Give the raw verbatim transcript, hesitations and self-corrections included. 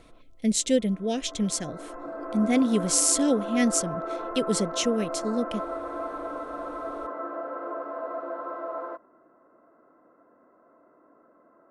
and stood and washed himself, and then he was so handsome, it was a joy to look at.